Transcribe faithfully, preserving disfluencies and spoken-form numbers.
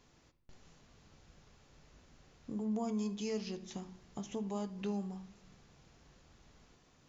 губа не держится особо от дома